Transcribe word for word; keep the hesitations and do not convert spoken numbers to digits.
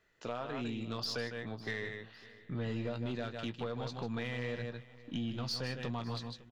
y no sé, como que me digas, mira, aquí podemos comer y no sé, tomarnos